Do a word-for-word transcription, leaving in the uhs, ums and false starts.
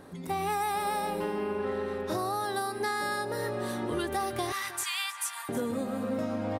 홀로 남아 울다가 지쳐도